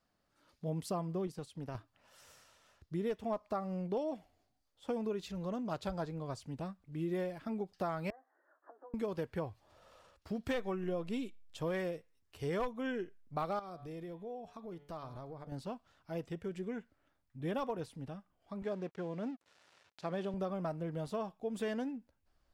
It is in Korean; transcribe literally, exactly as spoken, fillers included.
몸싸움도 있었습니다. 미래통합당도 소용돌이 치는 거는 마찬가지인 것 같습니다. 미래한국당의 한성교 대표, 부패 권력이 저의 개혁을 막아내려고 하고 있다라고 하면서 아예 대표직을 내놔버렸습니다. 황교안 대표는 자매정당을 만들면서 꼼수에는